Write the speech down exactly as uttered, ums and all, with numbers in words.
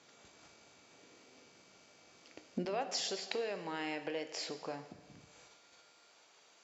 двадцать шестое мая блядь сука